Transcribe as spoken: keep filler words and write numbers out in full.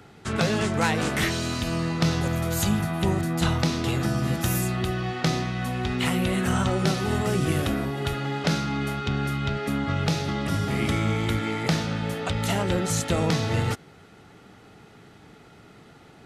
Third Reich, with people talking, it's hanging all over you. And me, I'm telling stories.